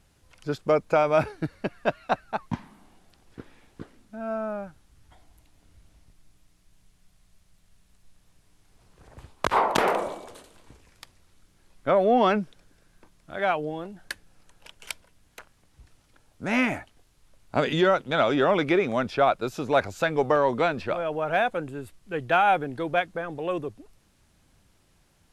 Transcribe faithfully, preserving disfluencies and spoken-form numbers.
Just about time I... uh. Got one. I got one. Man, I mean, you're you know you're only getting one shot. This is like a single barrel gunshot. Well, what happens is they dive and go back down below the